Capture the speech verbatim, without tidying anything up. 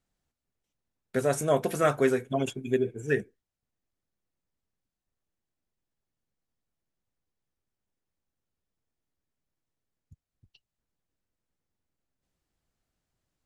Pensar assim, não, eu tô fazendo uma coisa que realmente eu deveria fazer.